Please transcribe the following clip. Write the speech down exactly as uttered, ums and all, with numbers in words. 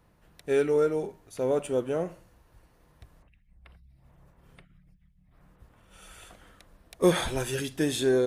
Hello, hello, ça va, tu vas bien? Oh, la vérité, j'ai